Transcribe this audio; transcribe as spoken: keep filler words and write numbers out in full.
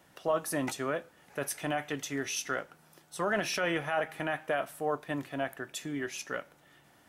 plugs into it that's connected to your strip. So we're going to show you how to connect that four pin connector to your strip.